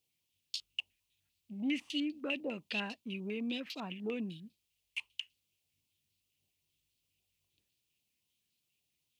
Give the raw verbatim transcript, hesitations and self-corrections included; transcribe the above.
Bísí gbọ́dọ̀ ka ìwé mẹ́fà lónìí